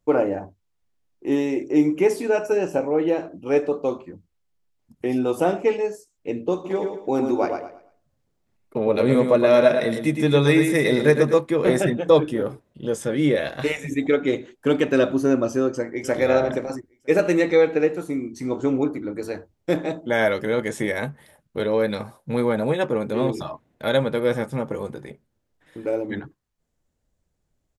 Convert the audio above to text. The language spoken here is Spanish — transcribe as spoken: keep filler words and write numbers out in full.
por allá. Eh, ¿en qué ciudad se desarrolla Reto Tokio? ¿En Los Ángeles, en Tokio o en Dubái? Como la misma palabra, el título le dice, el reto Tokio es en Tokio. Lo sabía. Sí, sí, sí, creo que, creo que te la puse demasiado exa- exageradamente Claro, fácil. Esa tenía que haberte hecho sin, sin opción múltiple, aunque sea. claro, creo que sí, ¿ah? Pero bueno, muy buena, muy buena pregunta, me ha Sí, gustado. Ahora me toca hacerte una pregunta a ti. dale, Bueno, amigo.